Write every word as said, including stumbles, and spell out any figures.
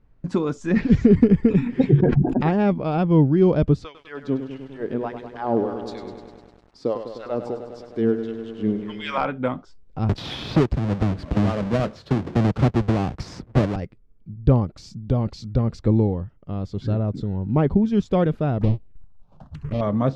To a sip. I have I have a real episode of Derek Jones Junior in like an hour or two. So shout out to Derek Jones Junior Gonna be a lot of dunks. A shit ton of dunks. A lot of blocks too. And a couple blocks, but like dunks, dunks, dunks galore. Uh, so shout out to him. Mike, who's your starting five, bro? Uh, my